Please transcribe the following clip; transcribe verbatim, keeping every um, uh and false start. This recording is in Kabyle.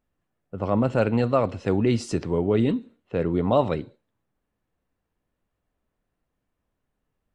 Dɣa ma terniḍ-aɣ-d tawlayt d wawwayen, terwi maḍi.